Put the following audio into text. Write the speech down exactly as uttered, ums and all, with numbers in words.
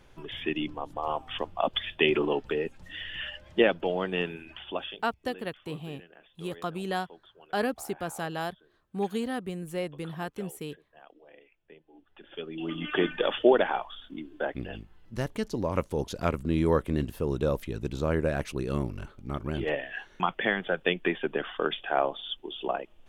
the city. My mom from upstate a little bit. Yeah, born in Flushing. अब तक रखते हैं ये कबीला अरब सिपहसालार मुगीरा बिन ज़ैद बिन हातिम से. Where you could afford a house even back then. Mm. That gets a lot of folks out of New York and into Philadelphia, the desire to actually own, not rent. Yeah. My parents, I think they said their first house was like